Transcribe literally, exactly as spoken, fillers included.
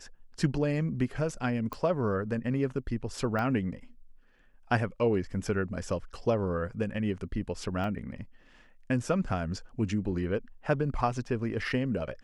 to blame because I am cleverer than any of the people surrounding me. I have always considered myself cleverer than any of the people surrounding me, and sometimes, would you believe it, have been positively ashamed of it.